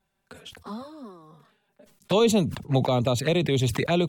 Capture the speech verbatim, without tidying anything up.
Toisen mukaan taas erityisesti äly,